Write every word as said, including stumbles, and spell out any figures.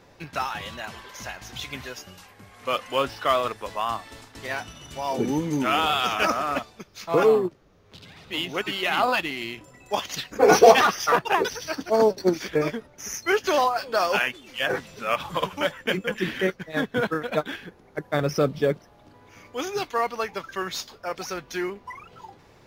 die, and that would make sense if she can just. But was Scarlet a bomb? Yeah. Well. Ooh. Ah. Oh. Bestiality. What? Oh, okay. First of all, no. I guess so. That kind of subject. Wasn't that probably like the first episode too?